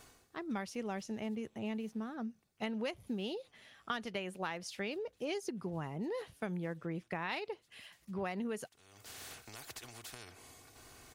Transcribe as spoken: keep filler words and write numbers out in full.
I'm Marcy Larson, Andy, Andy's mom. And with me on today's live stream is Gwen from Your Grief Guide. Gwen, who is... Nackt im Hotel.